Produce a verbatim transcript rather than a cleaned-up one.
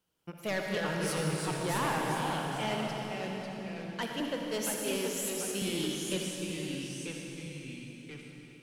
therapy on Zoom. Yeah. And, and I think that this is the, if